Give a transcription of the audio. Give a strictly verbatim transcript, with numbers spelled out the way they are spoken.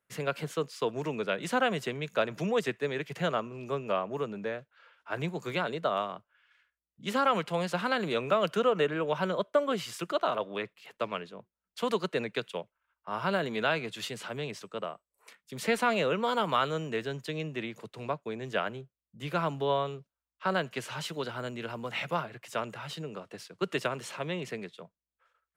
생각했었어 물은 거잖아. "이 사람이 죄입니까? 아니면 부모의 죄 때문에 이렇게 태어난 건가?" 물었는데 "아니고 그게 아니다. 이 사람을 통해서 하나님의 영광을 드러내려고 하는 어떤 것이 있을 거다."라고 했단 말이죠. 저도 그때 느꼈죠. 아, 하나님이 나에게 주신 사명이 있을 거다. 지금 세상에 얼마나 많은 내전 증인들이 고통받고 있는지 아니? 네가 한번 하나님께서 하시고자 하는 일을 한번 해봐, 이렇게 저한테 하시는 것 같았어요. 그때 저한테 사명이 생겼죠.